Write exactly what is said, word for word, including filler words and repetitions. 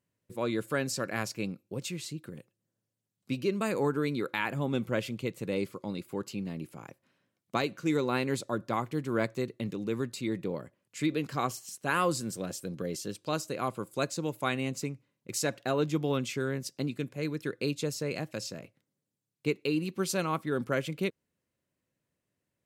If all your friends start asking, what's your secret? Begin by ordering your at-home impression kit today for only fourteen ninety-five. Byte Clear aligners are doctor-directed and delivered to your door. Treatment costs thousands less than braces, plus they offer flexible financing, accept eligible insurance, and you can pay with your H S A F S A. Get eighty percent off your impression kit